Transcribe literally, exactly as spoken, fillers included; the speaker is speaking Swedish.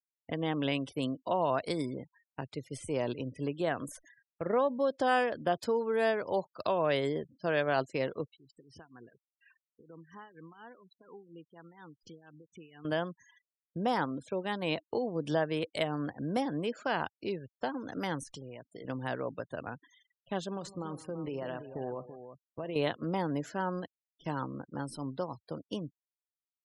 är nämligen kring A I, artificiell intelligens. Robotar, datorer och A I tar över allt fler uppgifter i samhället. Och de härmar ofta olika mänskliga beteenden. Men frågan är, odlar vi en människa utan mänsklighet i de här robotarna? Kanske måste man fundera på vad det är människan kan men som datorn inte